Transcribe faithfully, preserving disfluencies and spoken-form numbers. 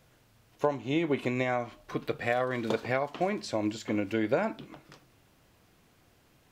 From here we can now put the power into the PowerPoint, so I'm just going to do that.